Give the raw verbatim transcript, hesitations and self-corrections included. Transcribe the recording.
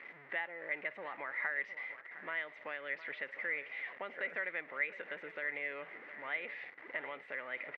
better and gets a lot more heart. Mild spoilers for Schitt's Creek. Once they sort of embrace that this is their new life, and once they're like,